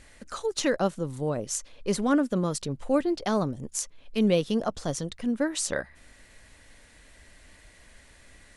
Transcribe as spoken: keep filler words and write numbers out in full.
The culture of the voice is one of the most important elements in making a pleasant converser.